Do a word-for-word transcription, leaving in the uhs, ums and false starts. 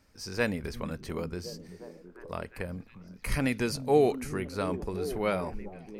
There's any, there's one or two others, like um, Canida's Ought, for example, as well.